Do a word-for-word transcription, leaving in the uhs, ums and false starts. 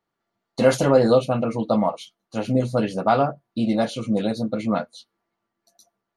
Tres treballadors van resultar morts, tres mil ferits de bala i diversos milers empresonats.